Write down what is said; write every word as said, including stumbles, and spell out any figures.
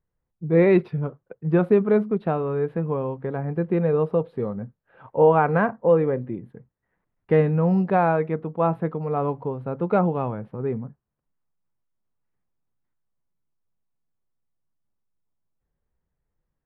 De hecho, yo siempre he escuchado de ese juego que la gente tiene dos opciones, o ganar o divertirse, que nunca que tú puedas hacer como las dos cosas. ¿Tú qué has jugado eso? Dime.